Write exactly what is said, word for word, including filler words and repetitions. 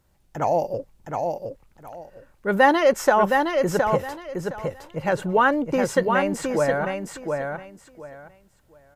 at all, at all, at all. Ravenna itself, Ravenna is, itself a pit, is a pit. It has one it decent, has one main, decent square, main square. Main square.